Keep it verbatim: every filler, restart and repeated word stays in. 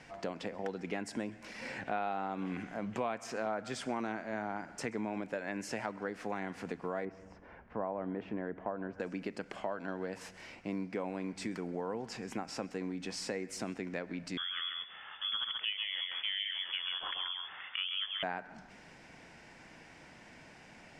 Don't take, hold it against me. Um, but uh, just want to uh, take a moment that, and say how grateful I am for the grace, for all our missionary partners that we get to partner with in going to the world. It's not something we just say, it's something that we do. That